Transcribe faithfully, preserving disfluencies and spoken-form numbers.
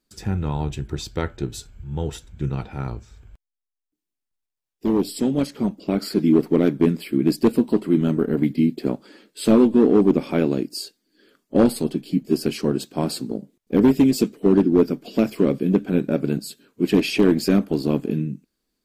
firsthand knowledge and perspectives most do not have. There is so much complexity with what I've been through, it is difficult to remember every detail, so I will go over the highlights. Also, to keep this as short as possible. Everything is supported with a plethora of independent evidence, which I share examples of in